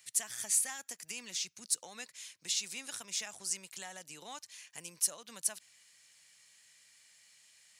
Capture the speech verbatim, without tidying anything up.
מבצע חסר תקדים לשיפוץ עומק ב-שבעים וחמישה אחוז מכלל הדירות הנמצאות במצב